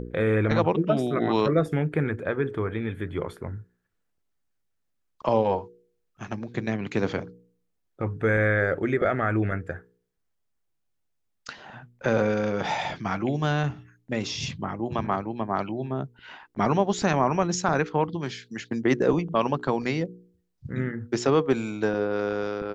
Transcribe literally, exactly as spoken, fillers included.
إيه حاجة لما برضو. نخلص لما نخلص ممكن نتقابل توريني الفيديو اصلا. اه، احنا ممكن نعمل كده فعلا. طب آه، قولي بقى معلومة انت. آه معلومة. ماشي، معلومة معلومة معلومة. معلومة، بص، هي معلومة لسه عارفها برضو، مش مش من بعيد قوي، معلومة كونية. امم بسبب ال